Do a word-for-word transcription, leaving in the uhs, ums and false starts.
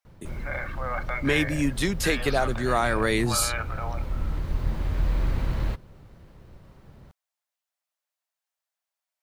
Maybe you do take it out of your I R As.